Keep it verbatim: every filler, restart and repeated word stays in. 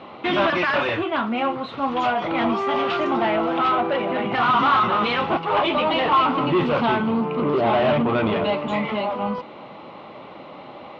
Martina, meu उसको वो यानी सर से मंगाया वो मेरे को थोड़ी दिक्कत है।